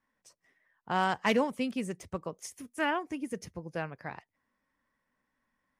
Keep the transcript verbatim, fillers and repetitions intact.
Uh, I don't think he's a typical, I don't think he's a typical Democrat.